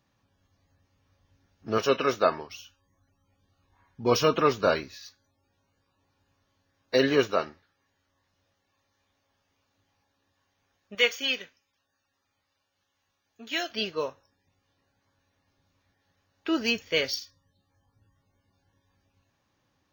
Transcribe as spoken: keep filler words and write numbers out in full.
Nosotros damos. Vosotros dais. Ellos dan. Decir. Yo digo. Tú dices.